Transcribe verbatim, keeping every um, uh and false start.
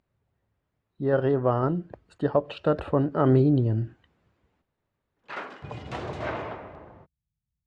Jerewan ist die Hauptstadt von Armenien.